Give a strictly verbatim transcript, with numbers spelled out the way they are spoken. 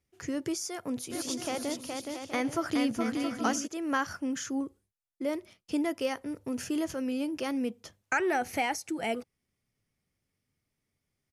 Kürbisse und Süßigkeiten einfach lieben. Außerdem machen Schulen, Kindergärten und viele Familien gern mit. Anna, fährst du eigentlich